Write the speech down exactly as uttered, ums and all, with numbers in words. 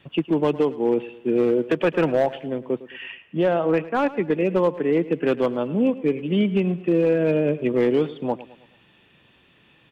mokyklų vadovus, taip pat ir mokslininkus. Jie laisviausiai galėdavo prieiti prie duomenų ir lyginti įvairius mokymus.